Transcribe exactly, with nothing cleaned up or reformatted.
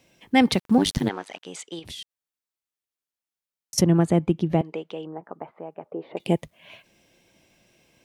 Nem csak most, hanem az egész év. Köszönöm az eddigi vendégeimnek a beszélgetéseket.